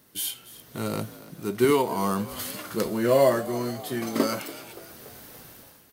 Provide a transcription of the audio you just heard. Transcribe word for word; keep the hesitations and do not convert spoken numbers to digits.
uh, the dual arm, but we are going to uh,